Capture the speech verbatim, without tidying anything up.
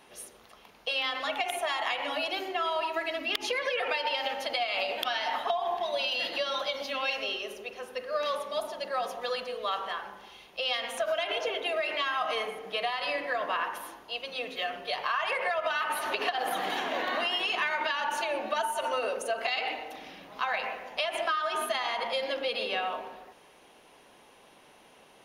And like I said, I know you didn't know you were going to be a cheerleader by the end of today, but hopefully you'll enjoy these because the girls, most of the girls really do love them. And so what I need you to do right now is get out of your girl box. Even you, Jim, get out of your girl box because we are about to bust some moves, okay? All right, as Molly said in the video,